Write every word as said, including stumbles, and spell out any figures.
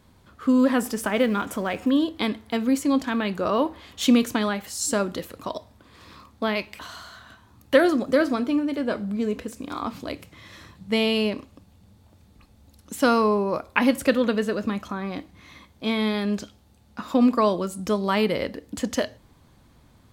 who has decided not to like me, and every single time I go, she makes my life so difficult. Like, there was, there was one thing that they did that really pissed me off. Like, they, so I had scheduled a visit with my client, and homegirl was delighted to, to